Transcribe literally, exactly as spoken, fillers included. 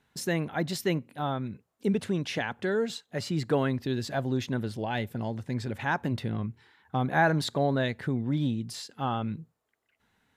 thing, I just think um, in between chapters, as he's going through this evolution of his life and all the things that have happened to him, um, Adam Skolnick, who reads, um,